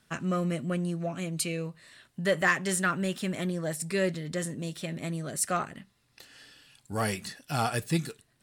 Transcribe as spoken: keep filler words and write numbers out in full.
that moment when you want him to, that that does not make him any less good, and it doesn't make him any less God. Right. Uh, I think